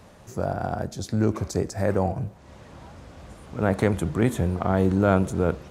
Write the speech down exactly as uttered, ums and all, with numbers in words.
Uh, just look at it head on. When I came to Britain, I learned that